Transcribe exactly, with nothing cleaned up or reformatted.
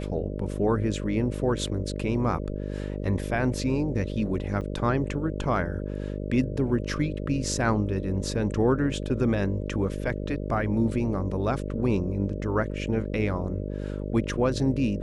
restful before his reinforcements came up, and fancying that he would have time to retire, bid the retreat be sounded and sent orders to the men to effect it by moving on the left wing in the direction of Eion, which was indeed